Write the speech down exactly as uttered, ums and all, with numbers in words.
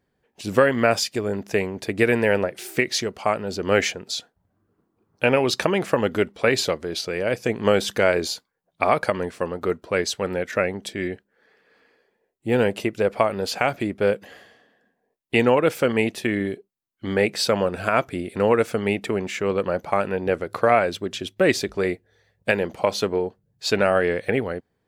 which is a very masculine thing to get in there and like fix your partner's emotions. And it was coming from a good place, obviously. I think most guys are coming from a good place when they're trying to, you know, keep their partners happy. But in order for me to make someone happy, in order for me to ensure that my partner never cries, which is basically an impossible scenario anyway,